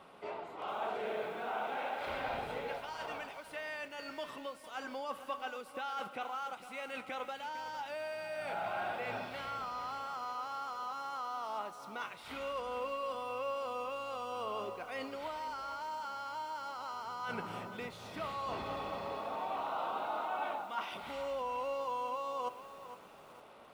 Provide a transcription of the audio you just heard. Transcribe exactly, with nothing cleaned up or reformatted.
خادم الحسين المخلص الموفق الأستاذ كرار حسين الكربلائي للناس معشوق عنوان للشوق محبوب